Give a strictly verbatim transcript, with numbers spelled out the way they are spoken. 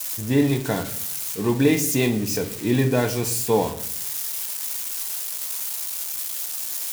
бездельника рублей семьдесят или даже сто.